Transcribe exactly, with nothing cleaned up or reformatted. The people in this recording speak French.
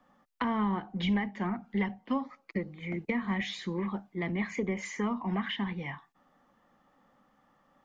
À du matin, la porte du garage s'ouvre, la Mercedes sort en marche arrière.